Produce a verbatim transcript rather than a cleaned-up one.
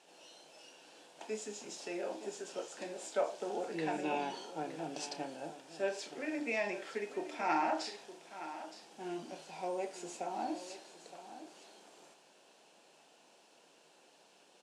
This is your seal. This is what's going to stop the water yeah, coming no, in. I understand that. So it's really the only critical part um, of the whole exercise.